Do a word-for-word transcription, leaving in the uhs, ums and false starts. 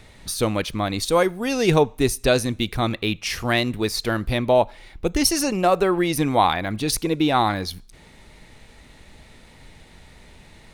so much money. So I really hope this doesn't become a trend with Stern Pinball. But this is another reason why, and I'm just going to be honest.